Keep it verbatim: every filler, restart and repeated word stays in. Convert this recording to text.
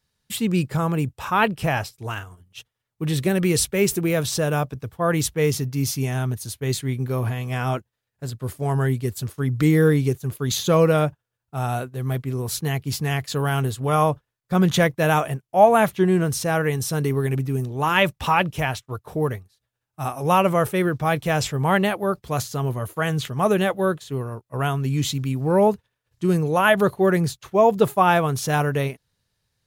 C B Comedy Podcast Lounge, which is going to be a space that we have set up at the party space at D C M. It's a space where you can go hang out as a performer. You get some free beer, you get some free soda. Uh, there might be little snacky snacks around as well. Come and check that out. And all afternoon on Saturday and Sunday, we're going to be doing live podcast recordings. Uh, a lot of our favorite podcasts from our network, plus some of our friends from other networks who are around the U C B world, doing live recordings twelve to five on Saturday.